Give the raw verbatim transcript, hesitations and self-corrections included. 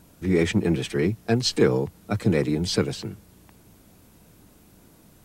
aviation industry and still a Canadian citizen.